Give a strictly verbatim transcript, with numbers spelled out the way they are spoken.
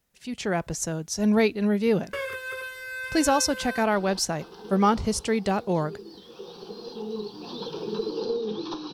future episodes and rate and review it. Please also check out our website, vermont history dot org.